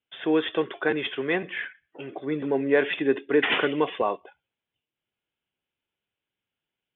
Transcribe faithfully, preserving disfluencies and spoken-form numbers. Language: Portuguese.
Pessoas estão tocando instrumentos, incluindo uma mulher vestida de preto tocando uma flauta.